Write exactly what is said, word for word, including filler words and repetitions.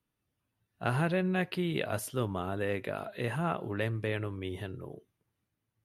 އަހަރެންނަކީ އަސްލު މާލޭގައި އެހާ އުޅެން ބޭނުން މީހެއް ނޫން